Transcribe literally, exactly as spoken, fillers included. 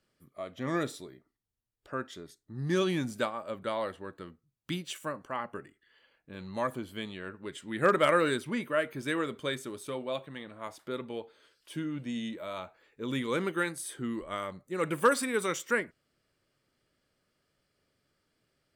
uh, generously purchased millions do- of dollars worth of beachfront property in Martha's Vineyard, which we heard about earlier this week, right? Because they were the place that was so welcoming and hospitable to the uh, illegal immigrants who, um, you know, diversity is our strength.